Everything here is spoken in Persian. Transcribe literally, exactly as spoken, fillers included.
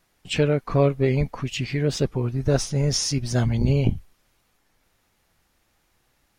چرا کار به این کوچیکی رو سپردی دست این سیب زمینی؟